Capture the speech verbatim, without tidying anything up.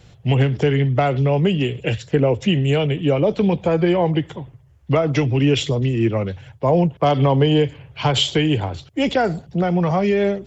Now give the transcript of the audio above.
مهمترین برنامه اختلافی میان ایالات متحده آمریکا و جمهوری اسلامی ایرانه و اون برنامه هسته‌ای هست. یکی از نمونه‌های